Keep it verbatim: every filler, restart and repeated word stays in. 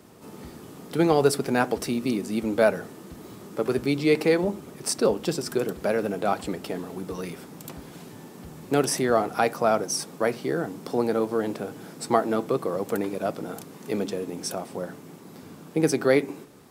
Doing all this with an Apple T V is even better. But with a V G A cable, it's still just as good or better than a document camera, we believe. Notice here on iCloud it's right here. I'm pulling it over into Smart Notebook or opening it up in an image editing software. I think it's a great